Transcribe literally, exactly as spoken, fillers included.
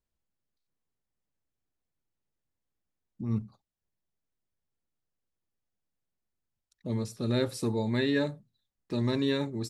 مم. خمسة آلاف سبعمية تمانية